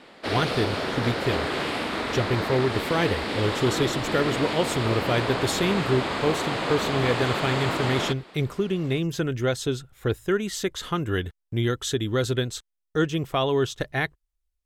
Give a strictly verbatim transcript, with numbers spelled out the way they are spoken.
Wanted to be killed. Jumping forward to Friday, L H U S A subscribers were also notified that the same group posted personally identifying information, including names and addresses for thirty-six hundred New York City residents, urging followers to act